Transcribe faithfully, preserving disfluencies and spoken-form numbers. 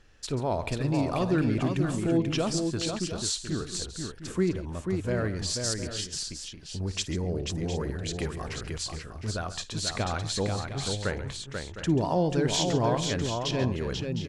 Least of all, can any other meter do full justice to the spirit, freedom of the various species in which the old warriors give utterance, without disguise or restraint, to all their strong and genuine